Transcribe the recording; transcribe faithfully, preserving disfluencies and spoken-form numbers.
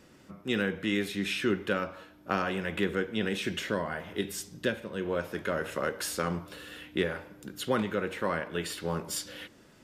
you know, beers you should, uh, uh, you know, give it, you know, you should try. It's definitely worth a go, folks. Um, yeah, it's one you got to try at least once.